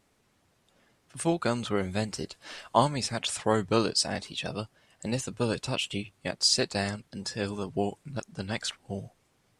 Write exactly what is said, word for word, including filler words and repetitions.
Before guns were invented, armies had to throw bullets at each other, and if the bullet touched you, you had to sit down until the war, the next war.